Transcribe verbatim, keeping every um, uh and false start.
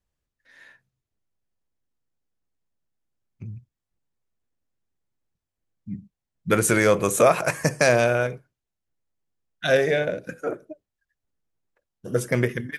درس رياضة صح؟ ايوه. بس كان بيحبني